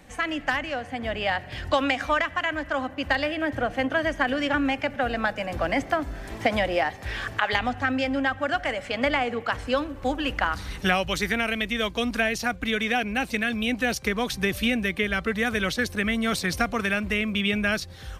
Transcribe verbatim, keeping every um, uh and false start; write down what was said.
Sanitarios, señorías, con mejoras para nuestros hospitales y nuestros centros de salud. Díganme qué problema tienen con esto, señorías. Hablamos también de un acuerdo que defiende la educación pública. La oposición ha arremetido contra esa prioridad nacional, mientras que Vox defiende que la prioridad de los extremeños está por delante en viviendas